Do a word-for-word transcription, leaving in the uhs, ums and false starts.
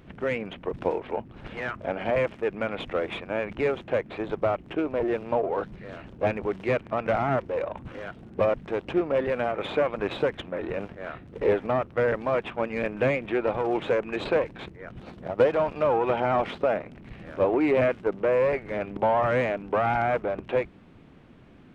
Green's proposal, yeah, and half the administration, and it gives Texas about two million more yeah. than it would get under our bill. Yeah. But uh, two million out of seventy-six million yeah. is not very much when you endanger the whole seventy-six. Yeah. Now they don't know the House thing, yeah. but we had to beg and borrow and bribe and take